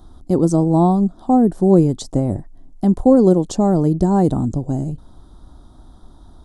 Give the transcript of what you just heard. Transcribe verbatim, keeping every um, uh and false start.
It was a long, hard voyage there, and poor little Charlie died on the way.